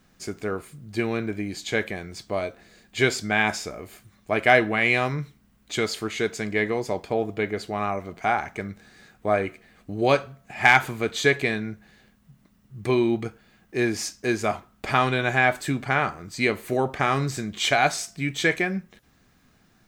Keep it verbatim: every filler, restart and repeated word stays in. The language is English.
that they're doing to these chickens, but just massive. Like, I weigh them just for shits and giggles. I'll pull the biggest one out of a pack, and like, what half of a chicken boob is is a pound and a half, two pounds. You have four pounds in chest, you chicken.